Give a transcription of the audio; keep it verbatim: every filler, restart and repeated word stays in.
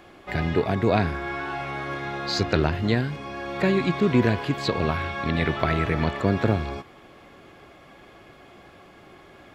doa-doa. Setelahnya, kayu itu dirakit seolah menyerupai remote control.